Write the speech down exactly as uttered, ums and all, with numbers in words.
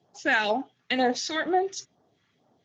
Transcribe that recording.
sell an assortment